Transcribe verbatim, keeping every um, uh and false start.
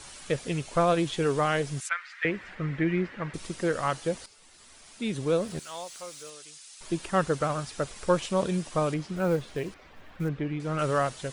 If inequality should arise in some states from duties on particular objects, these will, in all probability, be counterbalanced by proportional inequalities in other states from the duties on other objects.